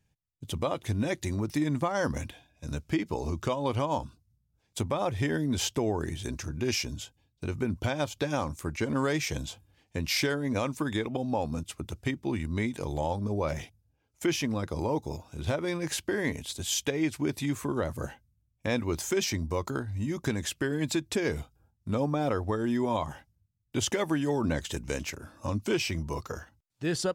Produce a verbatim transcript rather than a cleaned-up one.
It's about connecting with the environment and the people who call it home. It's about hearing the stories and traditions that have been passed down for generations and sharing unforgettable moments with the people you meet along the way. Fishing like a local is having an experience that stays with you forever. And with Fishing Booker, you can experience it too, no matter where you are. Discover your next adventure on Fishing Booker. This up